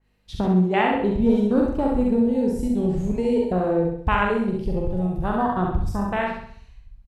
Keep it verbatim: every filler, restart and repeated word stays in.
familiale. Et puis il y a une autre catégorie aussi dont je voulais euh, parler, mais qui représente vraiment un pourcentage